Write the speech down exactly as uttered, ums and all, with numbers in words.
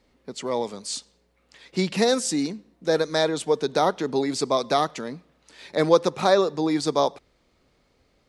its relevance. He can see that it matters what the doctor believes about doctoring and what the pilot believes about